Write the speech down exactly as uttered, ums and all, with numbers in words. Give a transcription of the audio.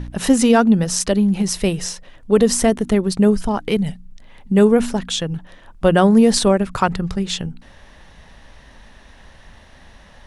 A physiognomist studying his face would have said that there was no thought in it, no reflection, but only a sort of contemplation.